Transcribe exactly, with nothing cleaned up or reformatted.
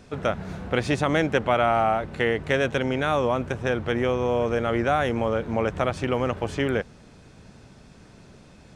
Precisamente para que quede terminado antes del periodo de Navidad y molestar así lo menos posible.